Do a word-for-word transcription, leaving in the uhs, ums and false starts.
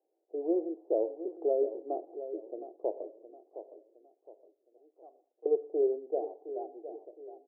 He will himself disclose as much as he thinks proper. Full of fear and doubt about his reception.